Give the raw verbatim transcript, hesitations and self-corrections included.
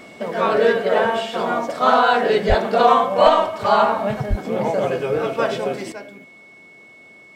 Quand le diable chantera, le diable t'emportera. Ouais, ça, ça, ça, ça, ça, ça, ça, ça, ça, ça, ça,